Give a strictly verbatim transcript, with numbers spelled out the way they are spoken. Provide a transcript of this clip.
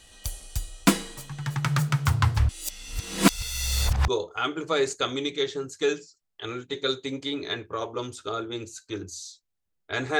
Go. Amplifies communication skills, analytical thinking, and problem solving skills. Enhance